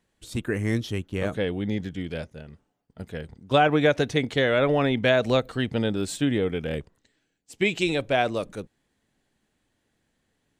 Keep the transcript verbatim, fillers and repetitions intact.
secret handshake, yeah. Okay, we need to do that then. Okay. Glad we got that taken care of. I don't want any bad luck creeping into the studio today. Speaking of bad luck,